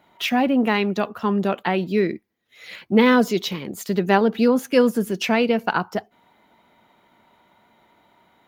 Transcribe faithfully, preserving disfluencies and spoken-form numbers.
trading game dot com dot a u. Now's your chance to develop your skills as a trader for up to